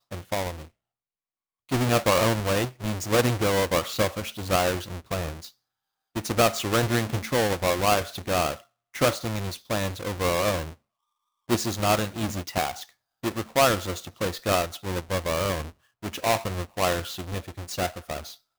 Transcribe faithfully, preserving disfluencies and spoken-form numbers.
and follow me. Giving up our own way means letting go of our selfish desires and plans. It's about surrendering control of our lives to God, trusting in His plans over our own. This is not an easy task. It requires us to place God's will above our own, which often requires significant sacrifice.